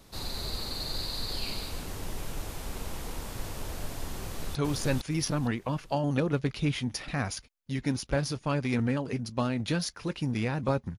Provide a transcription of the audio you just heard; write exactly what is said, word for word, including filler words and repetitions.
To send the summary of all notification tasks, you can specify the email aids by just clicking the Add button.